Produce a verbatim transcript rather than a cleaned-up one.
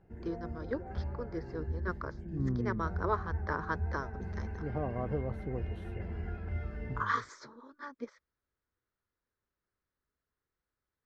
っていう名前よく聞くんですよね。なんかう好きな漫ん。画はハンターハンターみたいな。いや、あれはすごいですよ。うん。あ、そうなんです